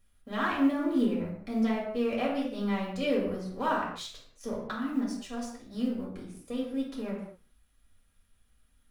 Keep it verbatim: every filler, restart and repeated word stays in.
But I am known here, and I fear everything I do is watched, so I must trust that you will be safely cared for.